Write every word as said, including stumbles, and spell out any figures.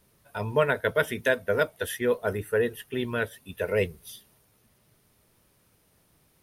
Amb bona capacitat d'adaptació a diferents climes i terrenys.